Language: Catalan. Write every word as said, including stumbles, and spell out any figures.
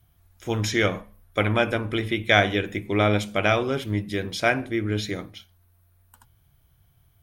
Funció: permet amplificar i articular les paraules mitjançant vibracions.